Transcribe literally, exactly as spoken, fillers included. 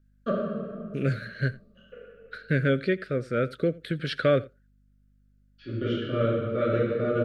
Okay, krass. Ja, guck, typisch Karl. Typisch Karl, Karl der Kahle.